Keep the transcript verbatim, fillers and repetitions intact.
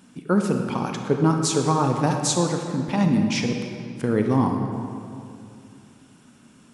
The earthen pot could not survive that sort of companionship very long.